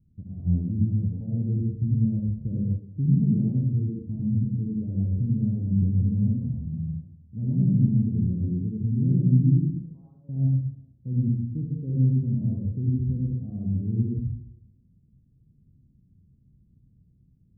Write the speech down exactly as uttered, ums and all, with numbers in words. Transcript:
Um, we have all the ways coming out, so we have a lot of great content for you guys coming out on the More podcast. And I want to remind everybody that if you're new to the podcast or you switched over from our Facebook uh, group,